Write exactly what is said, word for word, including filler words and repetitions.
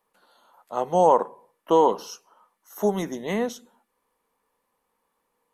Amor, tos, fum i diners,